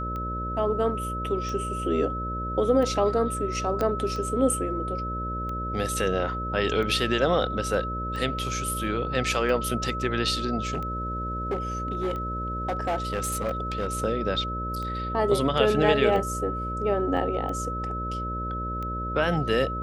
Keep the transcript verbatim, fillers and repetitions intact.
Şalgam turşusu suyu. O zaman şalgam suyu şalgam turşusunun suyu mudur? Mesela. Hayır öyle bir şey değil ama mesela hem turşu suyu hem şalgam suyunu tekle birleştirdiğini düşün. Of iyi. Akar. Piyasa, piyasaya gider. Hadi o zaman harfini gönder veriyorum. Gelsin. Gönder gelsin kanki. Ben de